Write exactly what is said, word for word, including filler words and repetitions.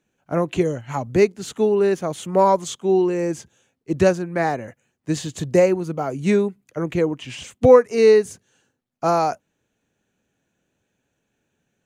I don't care how big the school is, how small the school is. It doesn't matter. This is today was about you. I don't care what your sport is. Uh,